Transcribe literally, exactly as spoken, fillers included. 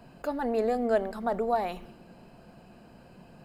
ก็มันมีเรื่องเงินเข้ามาด้วย